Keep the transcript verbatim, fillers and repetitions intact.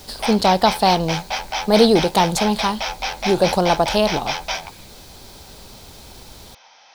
คุณจอยกับแฟนไม่ได้อยู่ด้วยกันใช่ไหมคะอยู่กันคนละประเทศเหรอ